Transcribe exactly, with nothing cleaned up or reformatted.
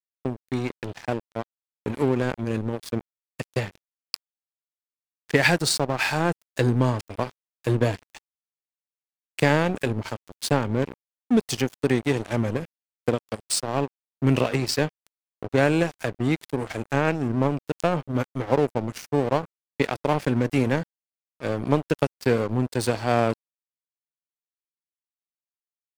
في الحلقة الأولى من الموسم الثاني. في أحد الصباحات الماطرة الباردة كان المحقق سامر متجه في طريقه لعمله، تلقى اتصال من رئيسه وقال له أبيك تروح الآن المنطقة معروفة مشهورة في أطراف المدينة، منطقة منتزهات